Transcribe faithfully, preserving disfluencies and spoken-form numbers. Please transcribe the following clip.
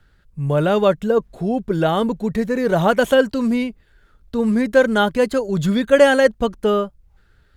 मला वाटलं खूप लांब कुठेतरी राहत असाल तुम्ही. तुम्ही तर नाक्याच्या उजवीकडे आलायत फक्त.